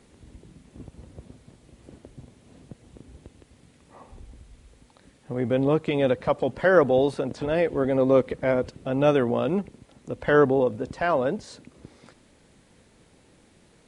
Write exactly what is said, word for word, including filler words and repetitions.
We've been looking at a couple parables, and tonight we're going to look at another one, the parable of the talents.